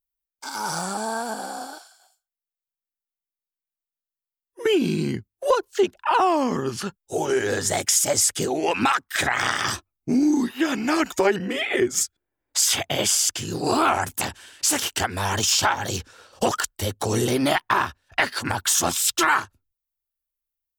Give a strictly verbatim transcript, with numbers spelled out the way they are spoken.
Ah. Mi, what's ours? Hulsexesciu macra. Uja nad vai mes. Sesciuart, sekkamari shari, okte kuline a, ekmaksoskra.